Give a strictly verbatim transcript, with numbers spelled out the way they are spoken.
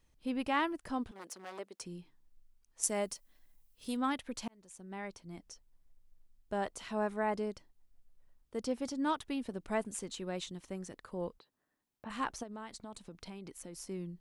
He began with compliments on my liberty, said he might pretend to some merit in it, but, however, added that if it had not been for the present situation of things at court, perhaps I might not have obtained it so soon.